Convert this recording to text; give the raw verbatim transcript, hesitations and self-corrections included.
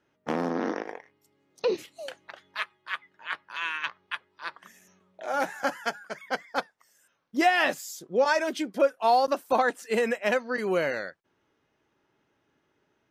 Yes! Why don't you put all the farts in everywhere?